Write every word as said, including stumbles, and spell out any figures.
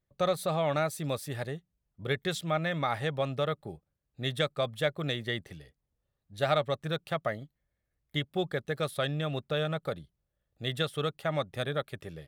ସତର ଶହ ଅଣାଶି ମସିହାରେ ବ୍ରିଟିଶମାନେ ମାହେ ବନ୍ଦରକୁ ନିଜ କବ୍‌ଜାକୁ ନେଇଯାଇଥିଲେ, ଯାହାର ପ୍ରତିରକ୍ଷା ପାଇଁ ଟିପୁ କେତେକ ସୈନ୍ୟ ମୁତୟନ କରି ନିଜ ସୁରକ୍ଷା ମଧ୍ୟରେ ରଖିଥିଲେ ।